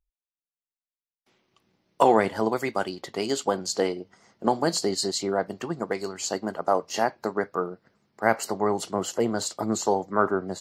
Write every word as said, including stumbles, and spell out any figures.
Alright, hello everybody, today is Wednesday, and on Wednesdays this year I've been doing a regular segment about Jack the Ripper, perhaps the world's most famous unsolved murder mystery.